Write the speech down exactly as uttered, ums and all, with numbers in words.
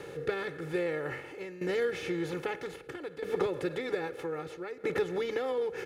back there in their shoes. In fact, it's kind of difficult to do that for us, right? Because we know